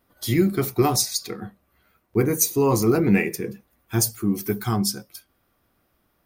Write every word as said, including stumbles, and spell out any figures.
"Duke of Gloucester", with its flaws eliminated, has proved a concept.